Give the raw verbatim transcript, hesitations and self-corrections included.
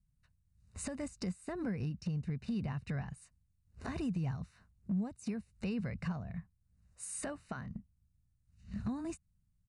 So this December eighteenth repeat after us. Buddy the Elf, what's your favorite color? So fun. Only